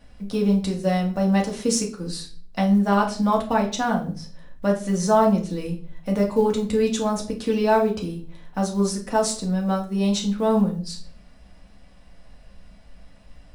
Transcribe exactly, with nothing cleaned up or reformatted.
given to them by Metaphysicus, and that not by chance, but designedly, and according to each one's peculiarity, as was the custom among the ancient Romans.